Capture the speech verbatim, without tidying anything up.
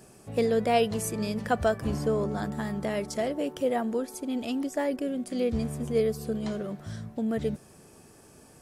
Hello dergisinin kapak yüzü olan Hande Erçel ve Kerem Bürsin'in en güzel görüntülerini sizlere sunuyorum. Umarım